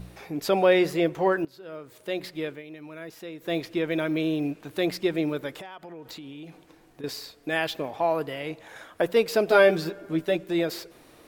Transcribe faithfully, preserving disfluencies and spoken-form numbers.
in some ways, the importance of Thanksgiving, and when I say Thanksgiving, I mean the Thanksgiving with a capital T, this national holiday. I think sometimes we think this